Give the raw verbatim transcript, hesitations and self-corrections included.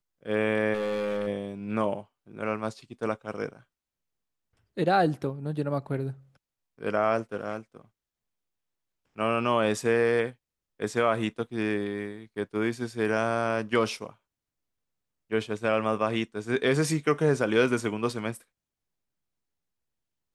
Eh, no, no era el más chiquito de la carrera. Era alto, no, yo no me acuerdo. Era alto, era alto. No, no, no, ese, ese bajito que, que tú dices era Joshua. Joshua ese era el más bajito. Ese, ese sí creo que se salió desde segundo semestre.